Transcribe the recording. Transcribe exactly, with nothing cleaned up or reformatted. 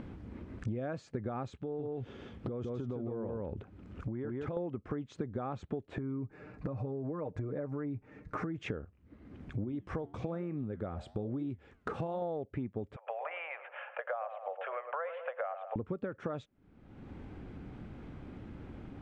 Yes, the gospel goes, goes to, the, to the world. world. We are, we are told to preach the gospel to the whole world, to every creature. We proclaim the gospel. We call people to believe the gospel, to embrace the gospel, to put their trust